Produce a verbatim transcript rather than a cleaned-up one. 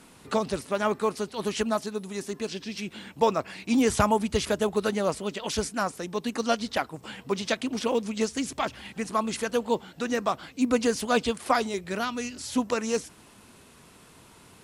Koncert, wspaniały koncert od osiemnastej do dwudziestej pierwszej trzydzieści Bonar i niesamowite światełko do nieba, słuchajcie, o szesnastej, bo tylko dla dzieciaków, bo dzieciaki muszą o dwudziestej spać, więc mamy światełko do nieba i będzie, słuchajcie, fajnie, gramy, super jest.